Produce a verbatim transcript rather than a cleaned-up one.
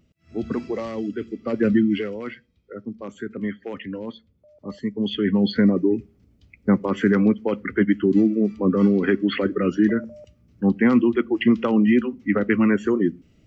Vou procurar o deputado e amigo George, certo? Um parceiro também forte nosso, assim como seu irmão, o senador. Tem uma parceria muito forte para o prefeito Vitor Hugo, mandando um recurso lá de Brasília. Não tenha dúvida que o time está unido e vai permanecer unido.